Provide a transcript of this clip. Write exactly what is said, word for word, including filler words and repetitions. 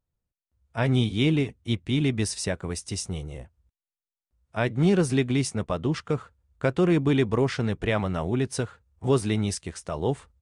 Они ели и пили без всякого стеснения. Одни разлеглись на подушках, которые были брошены прямо на улицах, возле низких столов,